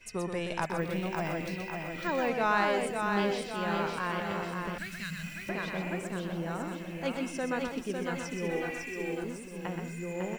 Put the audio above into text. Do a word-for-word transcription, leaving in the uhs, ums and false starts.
will be Aboriginal land. Hello guys, Nish here. I am Thank you so much for giving us your ears and your